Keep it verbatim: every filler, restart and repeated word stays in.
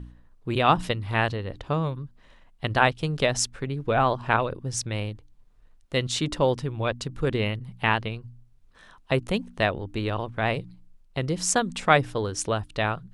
We often had it at home, and I can guess pretty well how it was made." Then she told him what to put in, adding, "I think that will be all right, and if some trifle is left out,